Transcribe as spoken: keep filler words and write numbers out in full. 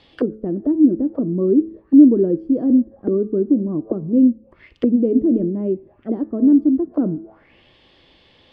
Việc sáng tác nhiều tác phẩm mới như một lời tri ân đối với vùng mỏ Quảng Ninh. Tính đến thời điểm này đã có năm trăm tác phẩm